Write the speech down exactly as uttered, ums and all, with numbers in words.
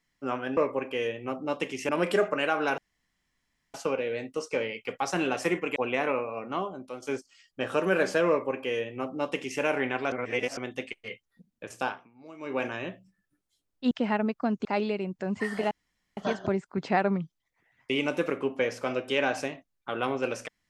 No, porque no, no te quisiera, no me quiero poner a hablar sobre eventos que, que pasan en la serie porque spoilear o no, entonces mejor me reservo porque no, no te quisiera arruinar la directamente que está muy muy buena, ¿eh? Y quejarme contigo, Kyler, entonces gracias por escucharme. Sí, no te preocupes, cuando quieras, ¿eh? Hablamos de los